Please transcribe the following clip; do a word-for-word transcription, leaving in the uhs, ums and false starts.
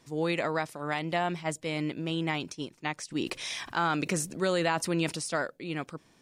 void a referendum has been May nineteenth, next week, um, because really that's when you have to start, you know, pre-